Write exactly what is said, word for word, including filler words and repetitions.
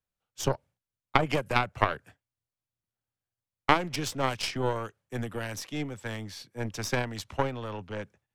So I get that part. I'm just not sure in the grand scheme of things, and to Sammy's point a little bit,